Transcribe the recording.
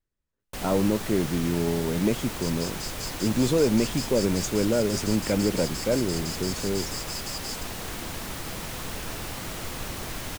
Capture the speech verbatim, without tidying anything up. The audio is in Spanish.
a uno que vivió en México, ¿no? Incluso de México a Venezuela debe ser un cambio radical, güey. Entonces,